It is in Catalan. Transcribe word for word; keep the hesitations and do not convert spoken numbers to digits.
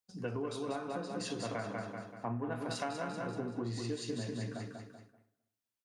de dues plantes i soterrani, amb una façana de composició simètrica.